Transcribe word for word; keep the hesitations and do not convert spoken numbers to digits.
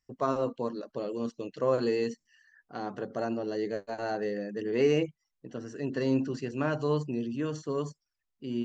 ocupado por, la- por algunos controles, ah, preparando la llegada de- del bebé. Entonces, entre entusiasmados, nerviosos